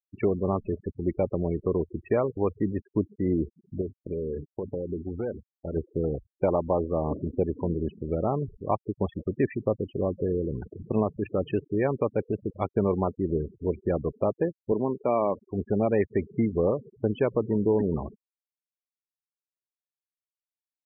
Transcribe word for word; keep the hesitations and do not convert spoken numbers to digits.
Ce ordonanță este publicată în monitor oficial. Vor fi discuții despre cota de guvern care să stea la baza înființării fondului suveran, actul constitutiv și toate celelalte elemente. Până la sfârșitul acestui an, toate aceste acte normative vor fi adoptate, urmând ca funcționarea efectivă să înceapă din două mii nouă.